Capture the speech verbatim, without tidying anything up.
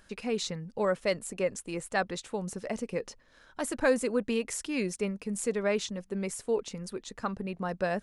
education or offence against the established forms of etiquette, I suppose it would be excused in consideration of the misfortunes which accompanied my birth